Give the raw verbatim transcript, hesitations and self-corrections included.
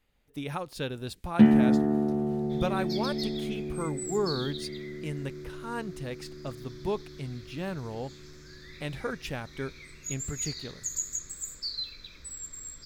at the outset of this podcast, but I want to keep her words in the context of the book in general and her chapter in particular.